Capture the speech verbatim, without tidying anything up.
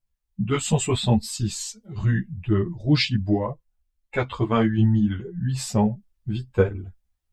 deux cent soixante-six rue de Rougibois, quatre-vingt-huit mille huit cents Vittel